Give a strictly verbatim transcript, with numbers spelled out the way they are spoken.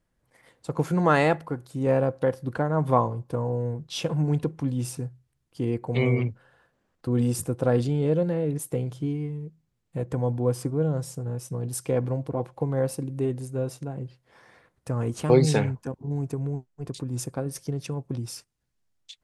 Só que eu fui numa época que era perto do carnaval, então tinha muita polícia. Que como Hum, turista traz dinheiro, né? Eles têm que é, ter uma boa segurança, né? Senão eles quebram o próprio comércio ali deles da cidade. Então aí tinha pois é. muita, muita, muita polícia. Cada esquina tinha uma polícia.